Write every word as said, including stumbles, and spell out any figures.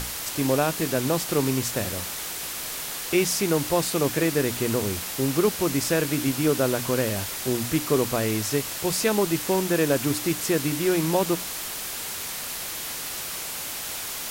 stimolate dal nostro ministero. Essi non possono credere che noi, un gruppo di servi di Dio dalla Corea, un piccolo paese, possiamo diffondere la giustizia di Dio in modo